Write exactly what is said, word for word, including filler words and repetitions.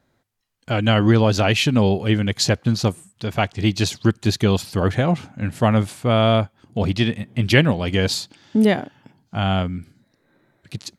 uh, no realization or even acceptance of the fact that he just ripped this girl's throat out in front of, uh, well, he did it in general, I guess. Yeah. Um, it's